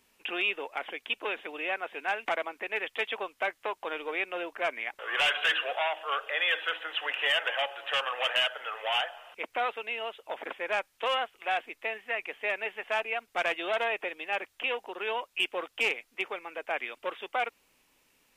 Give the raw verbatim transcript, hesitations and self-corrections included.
instruido a su equipo de seguridad nacional para mantener estrecho contacto con el gobierno de Ucrania. Estados Unidos ofrecerá toda la asistencia que sea necesaria para ayudar a determinar qué ocurrió y por qué, dijo el mandatario. Por su parte,